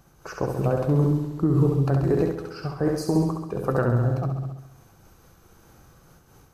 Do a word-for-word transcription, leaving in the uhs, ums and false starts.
Stoffleitungen gehören dank elektrischer Heizung der Vergangenheit an.